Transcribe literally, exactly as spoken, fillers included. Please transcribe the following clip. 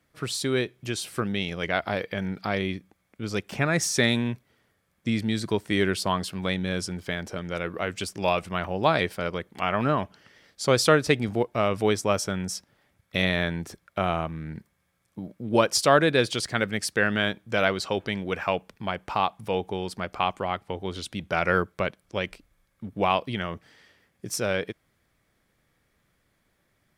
pursue it just for me. Like I, I and I was like, can I sing these musical theater songs from Les Mis and Phantom that I, I've just loved my whole life? I like, I don't know. So I started taking vo- uh, voice lessons, and um, what started as just kind of an experiment that I was hoping would help my pop vocals, my pop rock vocals just be better. But like, while, you know, it's a, it,